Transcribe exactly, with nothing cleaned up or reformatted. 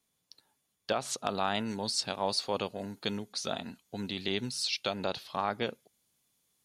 Das allein muss Herausforderung genug sein, um die Lebensstandardfrage